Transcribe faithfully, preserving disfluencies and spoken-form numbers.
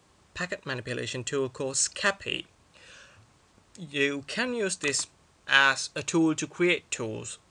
packet manipulation tool called Scapy. You can use this as a tool to create tools